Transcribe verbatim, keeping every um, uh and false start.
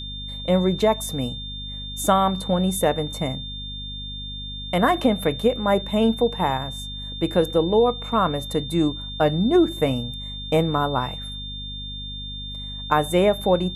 and rejects me. Psalm twenty-seven ten. And I can forget my painful past because the Lord promised to do a new thing in my life. Isaiah forty